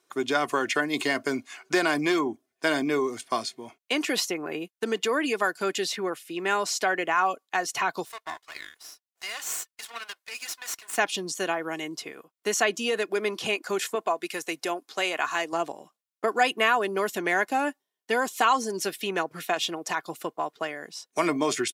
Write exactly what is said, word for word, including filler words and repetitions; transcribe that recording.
of a job for our training camp. And then I knew, then I knew it was possible. Interestingly, the majority of our coaches who are female started out as tackle football players. This is one of the biggest misconceptions that I run into. This idea that women can't coach football because they don't play at a high level. But right now in North America, there are thousands of female professional tackle football players. One of the most